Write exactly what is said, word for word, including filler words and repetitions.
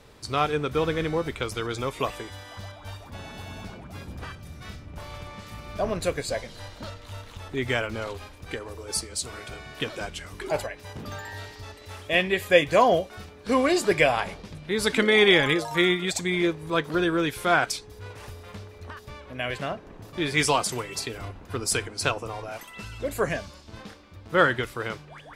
It's not in the building anymore because there was no Fluffy. That one took a second. You gotta know Gabriel Iglesias in order to get that joke. That's right. And if they don't, who is the guy? He's a comedian. He's he used to be like really really fat. And now he's not? He's, he's lost weight, you know, for the sake of his health and all that. Good for him. Very good for him.